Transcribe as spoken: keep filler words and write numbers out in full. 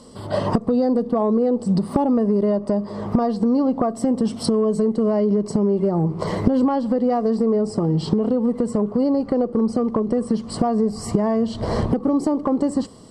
apoiando atualmente de forma direta mais de mil e quatrocentas pessoas em toda a ilha de São Miguel, nas mais variadas dimensões, na reabilitação clínica, na promoção de competências pessoais e sociais, na promoção de competências